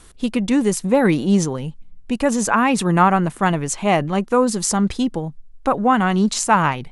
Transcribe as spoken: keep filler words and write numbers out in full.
He could do this very easily, because his eyes were not on the front of his head like those of some people, but one on each side.